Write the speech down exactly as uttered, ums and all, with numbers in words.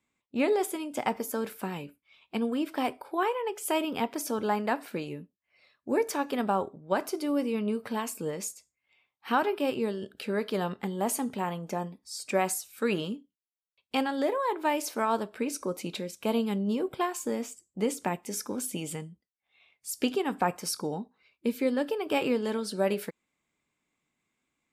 You're listening to episode five, and we've got quite an exciting episode lined up for you. We're talking about what to do with your new class list, how to get your curriculum and lesson planning done stress-free, and a little advice for all the preschool teachers getting a new class list this back-to-school season. Speaking of back-to-school, if you're looking to get your littles ready for